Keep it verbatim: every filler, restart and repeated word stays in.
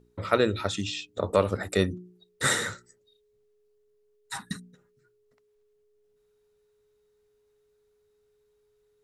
محل الحشيش لو تعرف الحكاية دي.